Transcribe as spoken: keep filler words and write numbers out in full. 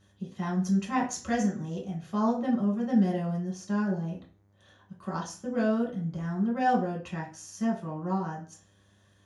He found some tracks presently and followed them over the meadow in the starlight, across the road and down the railroad tracks several rods.